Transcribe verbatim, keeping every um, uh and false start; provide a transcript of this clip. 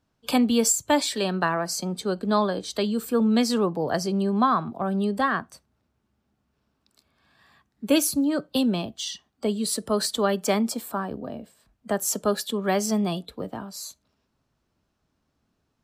It can be especially embarrassing to acknowledge that you feel miserable as a new mom or a new dad. This new image that you're supposed to identify with, that's supposed to resonate with us,